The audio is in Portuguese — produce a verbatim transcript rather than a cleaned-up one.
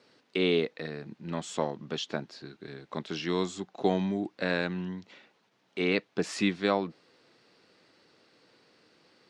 é eh, não só bastante eh, contagioso, como hum, é passível